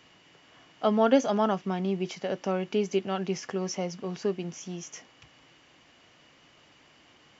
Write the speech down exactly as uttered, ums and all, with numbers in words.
a modest amount of money which the authorities did not disclose has also been seized